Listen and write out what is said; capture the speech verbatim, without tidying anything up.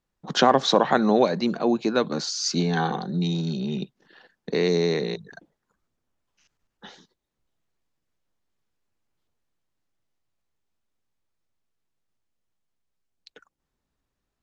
ما كنتش اعرف صراحة ان هو قديم قوي كده، بس يعني إيه.